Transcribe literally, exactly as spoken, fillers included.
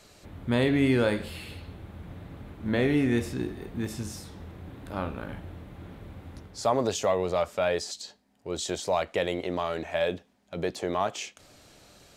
Maybe like, maybe this is, this is, I don't know. Some of the struggles I faced was just like getting in my own head a bit too much.